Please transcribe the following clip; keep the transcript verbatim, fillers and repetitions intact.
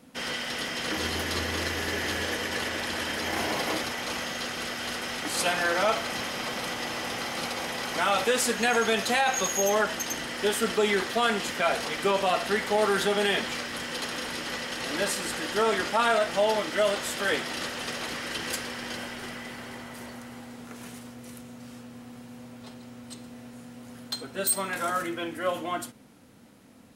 Center it up. Now if this had never been tapped before, this would be your plunge cut. You'd go about three quarters of an inch. And this is to drill your pilot hole and drill it straight. But this one had already been drilled once.